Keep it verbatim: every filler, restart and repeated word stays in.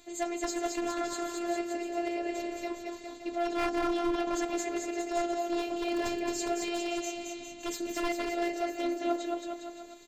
y por otro lado una cosa que se necesita todo y que la educación es que es un